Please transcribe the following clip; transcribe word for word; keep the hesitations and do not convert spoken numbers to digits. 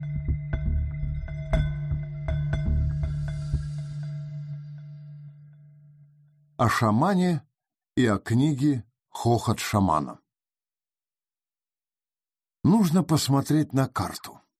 О шамане и о книге «Хохот шамана». Нужно посмотреть на карту.